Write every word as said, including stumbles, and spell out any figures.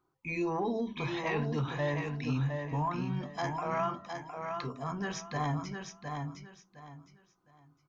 You would have to have been born and around to understand.